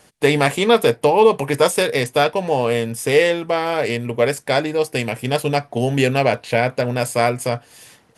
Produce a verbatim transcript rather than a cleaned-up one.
Te imaginas de todo, porque está, cer- está como en selva, en lugares cálidos, te imaginas una cumbia, una bachata, una salsa.